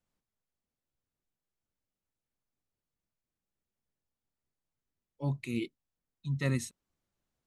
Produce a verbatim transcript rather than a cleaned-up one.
Ok, interesante.